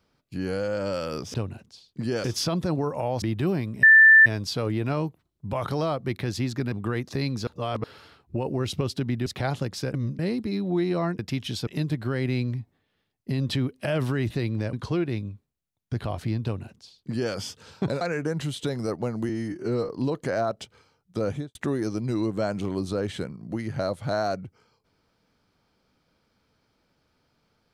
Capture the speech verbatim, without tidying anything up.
Yes. Donuts. Yes. It's something we're all be doing. And so, you know, buckle up because he's going to have great things. Uh, what we're supposed to be doing as Catholics, that maybe we aren't to teach us integrating into everything, that including the coffee and donuts. Yes. And I find it interesting that when we uh, look at the history of the new evangelization, we have had